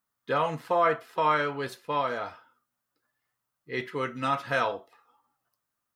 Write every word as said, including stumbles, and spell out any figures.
Don't fight fire with fire. It would not help.